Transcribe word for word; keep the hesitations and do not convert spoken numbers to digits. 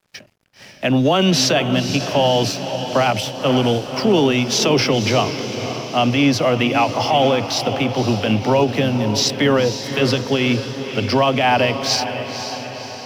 And one segment he calls, perhaps a little cruelly, social junk. Um, these are the alcoholics, the people who've been broken in spirit, physically, the drug addicts,